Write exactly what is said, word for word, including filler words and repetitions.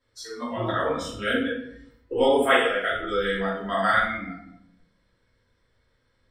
Secondo quanto era uno simplemente, o poco fai il calcolo de Matumaman